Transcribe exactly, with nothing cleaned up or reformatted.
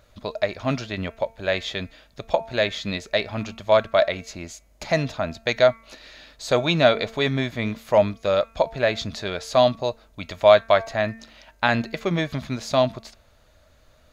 put eight hundred in your population. The population is eight hundred divided by eighty is ten times bigger. So we know if we're moving from the population to a sample, we divide by ten, and if we're moving from the sample to